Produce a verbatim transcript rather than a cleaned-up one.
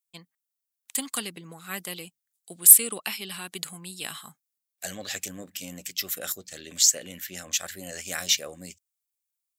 بتنقلب المعادلة وبصيروا أهلها بدهم إياها. المضحك المبكي إنك تشوفي أخوتها اللي مش سائلين فيها ومش عارفين إذا هي عايشة أو ميت،